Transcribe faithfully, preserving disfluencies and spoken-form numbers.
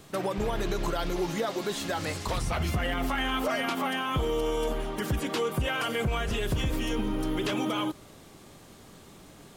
No one no one be kura me wo via go be shida me cause I be fire fire fire fire oh you fit go tia me ho age e fie fie me dem ba